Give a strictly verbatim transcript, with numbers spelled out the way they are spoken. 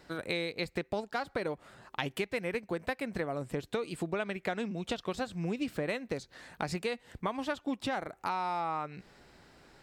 eh, este podcast, pero hay que tener en cuenta que entre baloncesto y fútbol americano hay muchas cosas muy diferentes. Así que vamos a escuchar a